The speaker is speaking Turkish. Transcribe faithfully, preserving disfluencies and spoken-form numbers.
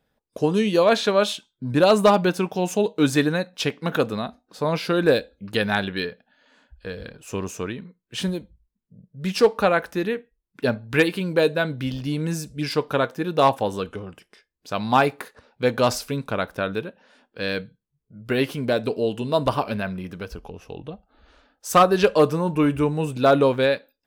konuyu yavaş yavaş biraz daha Better Call Saul özeline çekmek adına sana şöyle genel bir e, soru sorayım. Şimdi birçok karakteri, yani Breaking Bad'den bildiğimiz birçok karakteri daha fazla gördük. Mesela Mike ve Gus Fring karakterleri e, Breaking Bad'de olduğundan daha önemliydi Better Call Saul'da. Sadece adını duyduğumuz Lalo ve